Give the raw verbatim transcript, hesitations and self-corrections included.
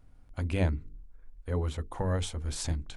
Again, there was a chorus of assent.